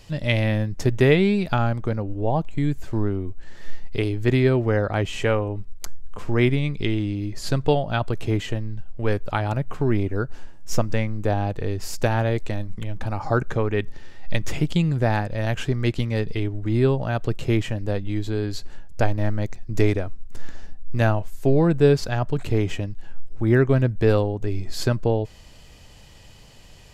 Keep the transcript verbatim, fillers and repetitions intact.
and today I'm going to walk you through a video where I show creating a simple application with Ionic Creator, something that is static and you know kind of hard-coded, and taking that and actually making it a real application that uses dynamic data. Now for this application we are going to build a simple